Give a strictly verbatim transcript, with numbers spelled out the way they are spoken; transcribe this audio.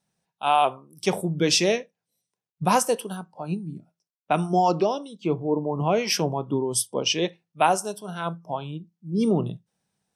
که خوب بشه وزنتون هم پایین میاد و مادامی که هورمون‌های شما درست باشه وزنتون هم پایین میمونه.